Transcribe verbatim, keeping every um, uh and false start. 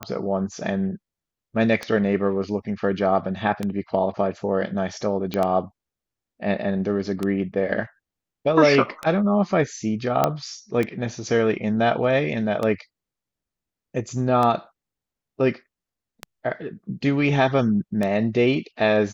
at once, and my next door neighbor was looking for a job and happened to be qualified for it, and I stole the job, and, and there was a greed there. But For sure. like, I don't know if I see jobs like necessarily in that way, in that like it's not like, uh, do we have a mandate as